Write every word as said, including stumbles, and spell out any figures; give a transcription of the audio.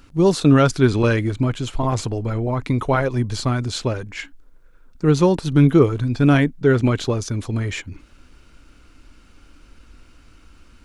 Wilson rested his leg as much as possible by walking quietly beside the sledge. The result has been good, and tonight there is much less inflammation.